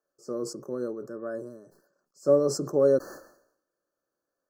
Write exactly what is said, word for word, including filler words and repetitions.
Solo Sikoa with the right hand. Solo Sikoa.